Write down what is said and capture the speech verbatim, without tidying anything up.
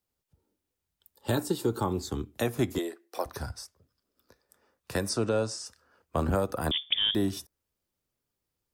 Herzlich willkommen zum F E G Podcast. Kennst du das? Man hört ein Licht